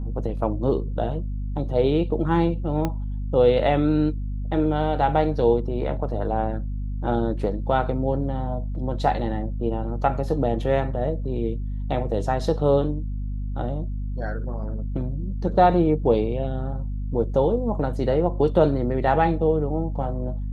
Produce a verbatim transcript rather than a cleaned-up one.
có thể phòng ngự đấy, anh thấy cũng hay đúng không? Rồi em em ờ, đá banh rồi thì em có thể là ờ, chuyển qua cái môn ờ, môn chạy này này thì là nó tăng cái sức bền cho em đấy, thì em có thể dai sức hơn đấy. Dạ đúng rồi. Ừ. Thực ra thì buổi ờ, buổi tối hoặc là gì đấy hoặc cuối tuần thì mới đá banh thôi đúng không, còn